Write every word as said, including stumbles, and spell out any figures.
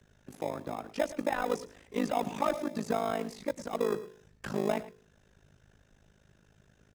foreign daughter. Jessica Ballas is of Hartford Designs. She's got this other collect